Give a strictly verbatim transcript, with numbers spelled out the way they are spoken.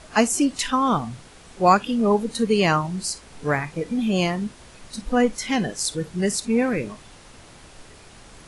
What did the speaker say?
I see Tom walking over to the elms, racket in hand, to play tennis with Miss Muriel.